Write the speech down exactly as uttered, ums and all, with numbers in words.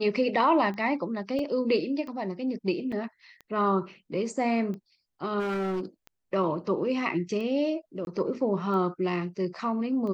nhiều khi đó là cái cũng là cái ưu điểm chứ không phải là cái nhược điểm nữa. Rồi để xem, ờ, độ tuổi hạn chế, độ tuổi phù hợp là từ không đến mười